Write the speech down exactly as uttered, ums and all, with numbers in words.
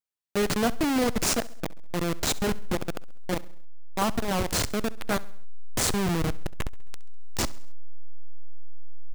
There is nothing more deceptive than a responsible than rather I would still attract sooner.